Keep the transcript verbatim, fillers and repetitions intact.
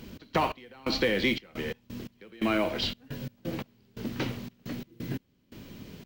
to talk to you downstairs, each of you. He'll be in my office.